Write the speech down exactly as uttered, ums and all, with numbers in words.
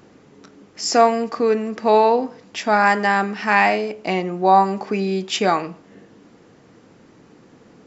Song Koon Poh Chua Nam Hai and Wong Kwei Cheong